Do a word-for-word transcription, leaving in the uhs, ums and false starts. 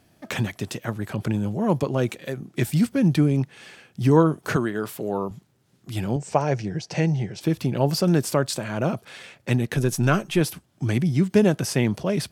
connected to every company in the world, but like if you've been doing your career for, you know, five years, ten years, fifteen, all of a sudden it starts to add up. And because it, it's not just maybe you've been at the same place,